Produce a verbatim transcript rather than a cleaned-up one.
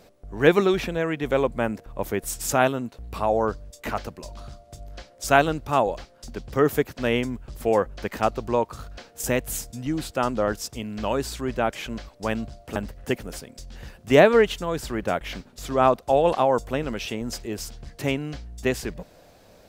revolutionary development of its Silent Power cutter block. Silent Power, the perfect name for the cutter block, sets new standards in noise reduction when plant thicknessing. The average noise reduction throughout all our planer machines is ten decibels.